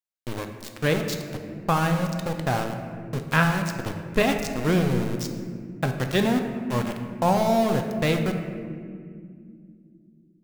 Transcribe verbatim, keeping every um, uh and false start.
He went straight to the finest hotel and asked for the best rooms, and for dinner ordered all his favorite